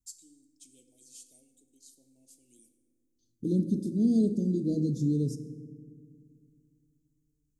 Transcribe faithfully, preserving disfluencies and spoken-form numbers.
que tiver mais estável, que eu penso em formar uma família. Eu lembro que tu não era tão ligado a dinheiro assim.